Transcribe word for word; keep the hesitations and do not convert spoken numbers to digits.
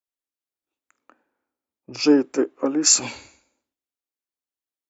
джой ты алиса